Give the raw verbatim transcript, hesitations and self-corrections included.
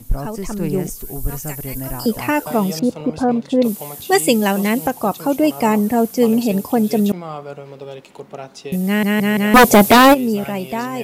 เขาทำอยู่อีกค่าครองชีพที่เพิ่มขึ้นเมื่อสิ่งเหล่านั้นประกอบเข้าด้วยกันเราจึงเห็นคนจำนวนงานว่าจะได้มีรายได้